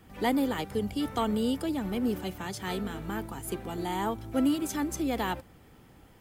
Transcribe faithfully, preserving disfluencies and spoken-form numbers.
และในหลายพื้นที่ตอนนี้ก็ยังไม่มีไฟฟ้าใช้มามากกว่าสิบวันแล้ววันนี้ดิฉันชยดา